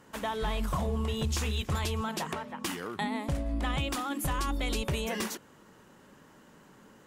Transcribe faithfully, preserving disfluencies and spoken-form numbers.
Like how me treat my mother. Uh, nine months of belly pain.